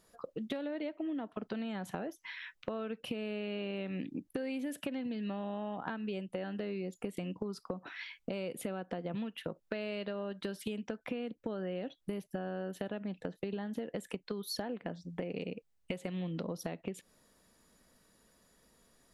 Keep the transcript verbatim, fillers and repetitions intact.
yo lo vería como una oportunidad, ¿sabes? Porque mm, tú dices que en el mismo ambiente donde vives, que es en Cusco, eh, se batalla mucho, pero yo siento que el poder de estas herramientas freelancer es que tú salgas de ese mundo, o sea, que